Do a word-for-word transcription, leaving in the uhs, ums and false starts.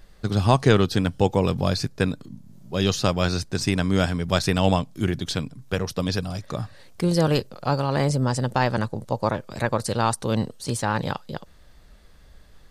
Kun sä hakeudut sinne Pokolle vai sitten vai jossain vaiheessa sitten siinä myöhemmin vai siinä oman yrityksen perustamisen aikaa? Kyllä se oli aika lailla ensimmäisenä päivänä, kun Poco Recordsilla astuin sisään ja, ja